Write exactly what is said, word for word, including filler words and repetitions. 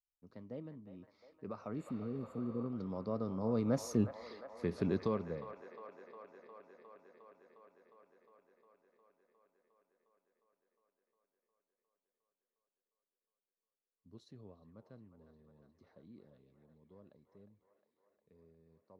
وكان دايمًا بي بيبقى حريص إن هو يخلّي باله من الموضوع ده، وإن هو يمثّل في في الإطار ده يعني. بُصّي، هو عامةً دي حقيقة، يعني موضوع الأيتام آآ طبعًا